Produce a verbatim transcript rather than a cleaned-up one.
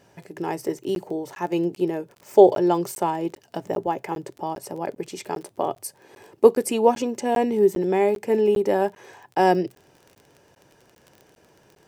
recognised as equals, having, you know, fought alongside of their white counterparts, their white British counterparts. Booker T. Washington, who is an American leader, um,